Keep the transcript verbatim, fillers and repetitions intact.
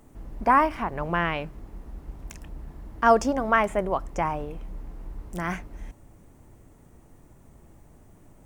ได้ค่ะน้องไมล์เอาที่น้องไมล์สะดวกใจนะ